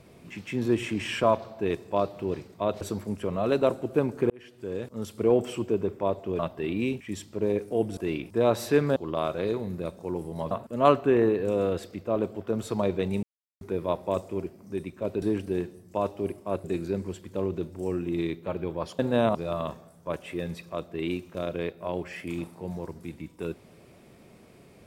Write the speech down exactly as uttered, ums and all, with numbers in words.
și cincizeci și șapte paturi A T I sunt funcționale, dar putem crește înspre opt sute de paturi A T I și spre optzeci de A T I. De asemenea, unde acolo vom avea. În alte uh, spitale putem să mai venim câteva paturi dedicate, zeci de paturi A T I, de exemplu, Spitalul de Boli Cardiovasculare, avea pacienți A T I care au și comorbidități.